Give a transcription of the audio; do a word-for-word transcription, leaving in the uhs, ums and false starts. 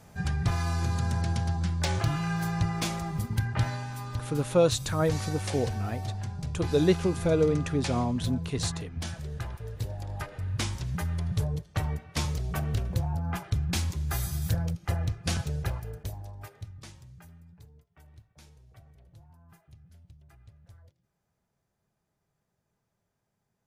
For the first time for the fortnight, took the little fellow into his arms and kissed him.